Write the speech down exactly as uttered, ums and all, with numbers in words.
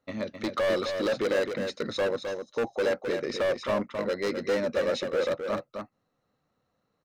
et pikaajaliste läbirääkimistega saavad kokku leppida, ei saa Trump ega keegi teine tagasi pöörata.